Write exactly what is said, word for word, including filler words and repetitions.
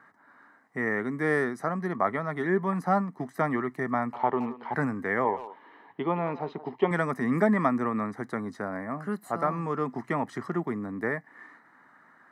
예. 근데 사람들이 막연하게 일본산, 국산 요렇게만 가르 가르는데요. 이거는 사실 국경이란 것은 인간이 만들어 놓은 설정이잖아요. 그렇죠. 바닷물은 국경 없이 흐르고 있는데